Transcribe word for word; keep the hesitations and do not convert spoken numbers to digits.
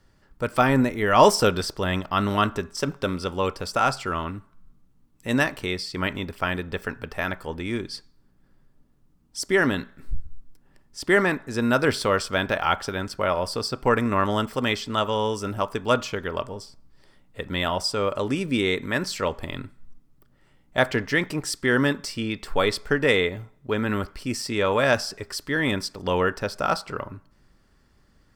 but find that you're also displaying unwanted symptoms of low testosterone, in that case, you might need to find a different botanical to use. Spearmint. Spearmint is another source of antioxidants while also supporting normal inflammation levels and healthy blood sugar levels. It may also alleviate menstrual pain. After drinking spearmint tea twice per day, women with P C O S experienced lower testosterone.